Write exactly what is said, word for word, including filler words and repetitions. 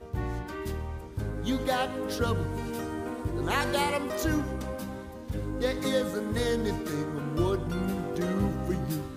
You got trouble, and I got them too. There isn't anything I wouldn't do for you.